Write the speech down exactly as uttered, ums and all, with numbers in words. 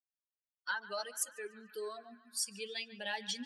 Agora que você perguntou, eu não consegui lembrar de